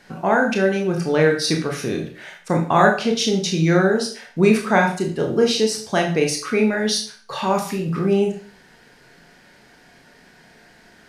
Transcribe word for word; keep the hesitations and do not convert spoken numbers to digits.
Our journey with Laird Superfood. From our kitchen to yours, we've crafted delicious plant-based creamers, coffee, greens,